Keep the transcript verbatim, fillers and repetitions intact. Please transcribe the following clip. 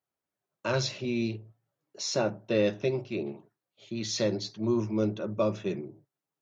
As he sat there thinking, he sensed movement above him.